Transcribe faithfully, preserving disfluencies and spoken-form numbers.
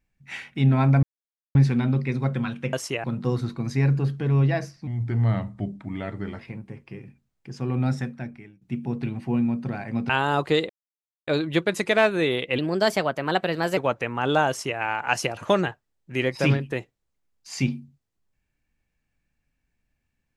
Y no anda mencionando que es guatemalteco Gracias. con todos sus conciertos, pero ya es un tema popular de la gente que, que solo no acepta que el tipo triunfó en otra, en otra. Ah, ok. Eh, Yo pensé que era de El el mundo hacia Guatemala, pero es más de de... Guatemala hacia, hacia Arjona, Sí, directamente. sí.